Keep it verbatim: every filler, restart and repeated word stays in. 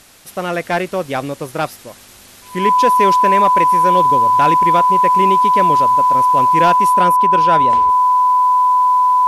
на лекарите од јавното здравство. Филипче се уште нема прецизен одговор дали приватните клиники ќе можат да трансплантираат и странски државјани.